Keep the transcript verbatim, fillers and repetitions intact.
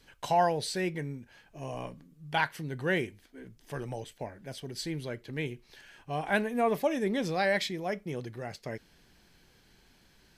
Carl Sagan uh, back from the grave for the most part. That's what it seems like to me. Uh, and, you know, the funny thing is, is I actually like Neil deGrasse Tyson.